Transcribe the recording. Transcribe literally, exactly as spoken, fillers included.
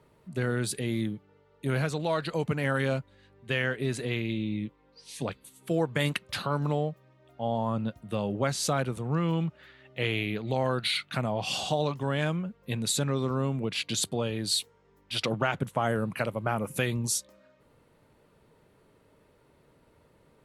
There's a, you know, it has a large open area. There is a like four bank terminal on the west side of the room, a large kind of hologram in the center of the room, which displays just a rapid fire kind of amount of things.